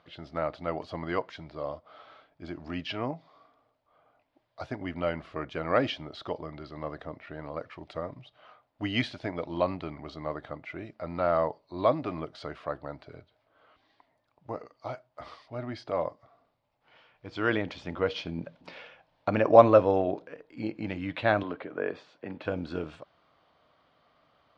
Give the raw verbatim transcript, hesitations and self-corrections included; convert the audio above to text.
now to know what some of the options are. Is it regional? I think we've known for a generation that Scotland is another country in electoral terms. We used to think that London was another country, and now London looks so fragmented. Where, I, where do we start? It's a really interesting question. I mean, at one level, you, you know, you can look at this in terms of